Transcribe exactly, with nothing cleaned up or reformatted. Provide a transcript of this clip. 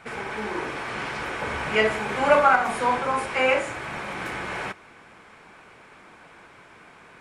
futuro. Y el futuro para nosotros es